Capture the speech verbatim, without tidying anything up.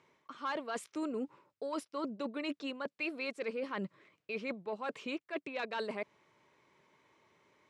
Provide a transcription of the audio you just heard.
ਹਰ ਵਸਤੂ ਨੂੰ ਉਸ ਤੋਂ ਦੁੱਗਣੀ ਕੀਮਤ 'ਤੇ ਵੇਚ ਰਹੇ ਹਨ। ਇਹ ਬਹੁਤ ਹੀ ਘਟੀਆ ਗੱਲ ਹੈ।